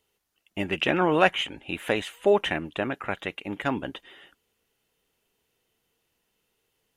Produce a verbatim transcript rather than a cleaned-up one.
In the general election, he faced four-term Democratic incumbent